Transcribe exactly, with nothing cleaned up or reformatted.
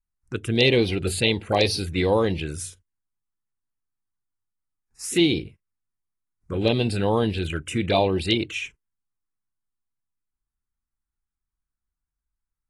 The tomatoes are the same price as the oranges. C. The lemons and oranges are two dollars each.